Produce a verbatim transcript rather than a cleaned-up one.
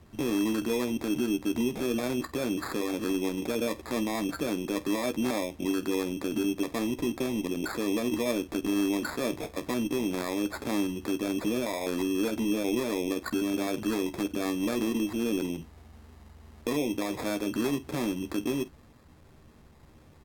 We're going to do the Super Long Stand, so everyone get up, come on, stand up right now. We're going to do the Funky Tumbling, so invite everyone sub. A funky now, it's time to dance, yeah, are you ready? Yeah, well, let's do it, I broke it down, my little villain. Oh, I've had a great time to do it.